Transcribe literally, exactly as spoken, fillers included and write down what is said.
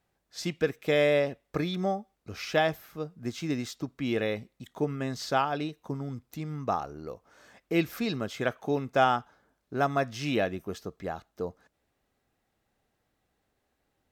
Sì, perché primo lo chef decide di stupire i commensali con un timballo e il film ci racconta la magia di questo piatto.